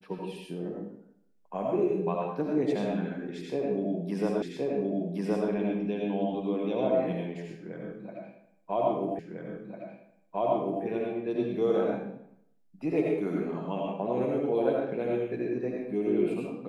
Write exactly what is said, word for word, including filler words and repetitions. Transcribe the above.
Çok istiyorum. Abi baktım geçenlerde işte bu Giza işte bu Giza piramitlerinin olduğu bölge var ya, en meşhur piramitler. Abi o piramitler. Abi o piramitleri gören direkt görüyor ama panoramik olarak piramitleri direkt görüyorsun.